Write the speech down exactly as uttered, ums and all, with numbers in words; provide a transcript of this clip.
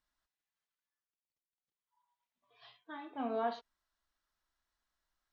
Ah, então, eu acho